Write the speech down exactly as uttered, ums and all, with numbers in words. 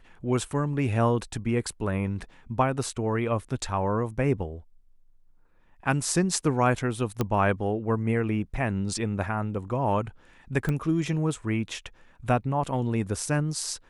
was firmly held to be explained by the story of the Tower of Babel. And since the writers of the Bible were merely pens in the hand of God, the conclusion was reached that not only the sense,